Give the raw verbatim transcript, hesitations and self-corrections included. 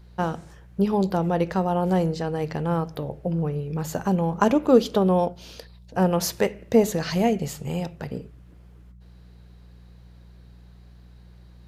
日本とあまり変わらないんじゃないかなと思います。あの、歩く人の、あのスペ、ペースが速いですね、やっぱり。